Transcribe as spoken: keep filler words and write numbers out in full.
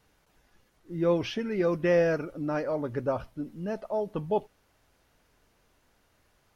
Jo sille jo dêr nei alle gedachten net al te bot.